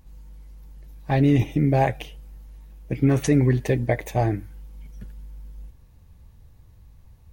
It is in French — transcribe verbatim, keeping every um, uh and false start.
I need him back, but nothing will take back time.